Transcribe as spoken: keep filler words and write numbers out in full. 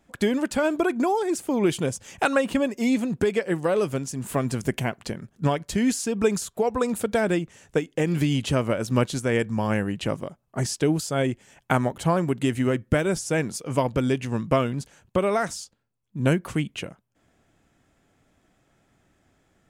do in return but ignore his foolishness and make him an even bigger irrelevance in front of the captain. Like two siblings squabbling for daddy, they envy each other as much as they admire each other. I still say Amok Time would give you a better sense of our belligerent bones, but alas, no creature.